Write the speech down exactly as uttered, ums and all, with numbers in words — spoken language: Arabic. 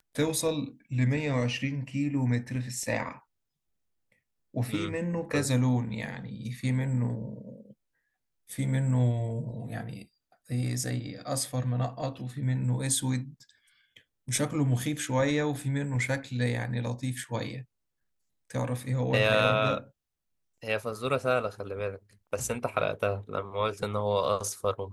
توصل ل مية وعشرين كيلو متر في الساعة. وفي امم منه كذا لون، يعني في منه في منه يعني زي زي أصفر منقط، وفي منه أسود وشكله مخيف شوية، وفي منه شكل يعني لطيف شوية. تعرف إيه هو الحيوان هي ده؟ هي فزورة سهلة، خلي بالك، بس انت حرقتها لما قلت ان هو اصفر